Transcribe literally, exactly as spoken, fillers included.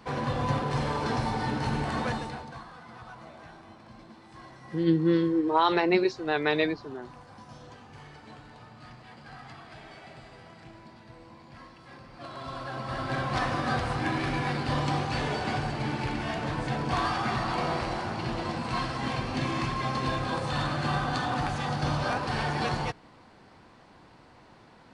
हम्म हम्म, हाँ मैंने भी सुना है, मैंने भी सुना है।